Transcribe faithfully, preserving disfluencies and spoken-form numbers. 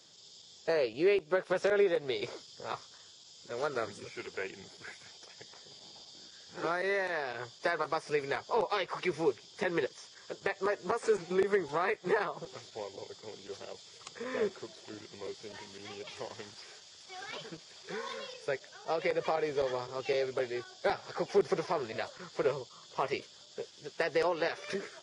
Hey, you ate breakfast earlier than me. Oh, no wonder. You should have eaten. Oh yeah. Dad, my bus is leaving now. Oh, I cook you food. Ten minutes. That, my bus is leaving right now. That's why I love going to your house. Dad cooks food at the most inconvenient times. It's like, okay, the party's over. Okay, everybody leave. Ah, I cook food for the family now. For the party. That they all left.